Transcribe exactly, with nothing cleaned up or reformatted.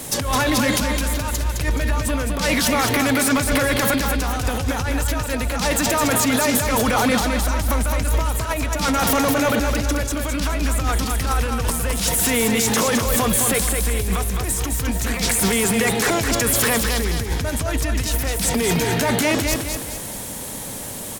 Heimlich gepflegtes Glas, gib mir da so einen Beigeschmack. In dem bisschen was der Charakter von der Verdacht. Da holt mir eines Glas in dicker, als ich damals die Leinsker-Ruder an den Anfangs eines Bars eingetan hat. Vernommen habe, hab ich du jetzt nur für den Rein gesagt. Du warst gerade noch sechzehn, ich träume von Sex. Was bist du für ein Dreckswesen, der König des Fremdrennen? Man sollte dich festnehmen, da gäbe ich